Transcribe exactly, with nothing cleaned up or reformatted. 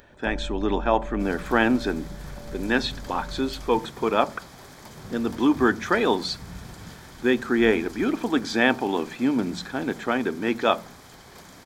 thanks to a little help from their friends and the nest boxes folks put up, and the bluebird trails they create. A beautiful example of humans kind of trying to make up